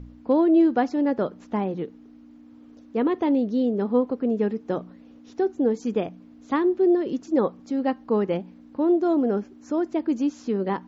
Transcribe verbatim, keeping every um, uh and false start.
購入場所など伝える。山谷議員の報告によると、一つの市でさんぶんのいちの中学校でコンドームの装着実習が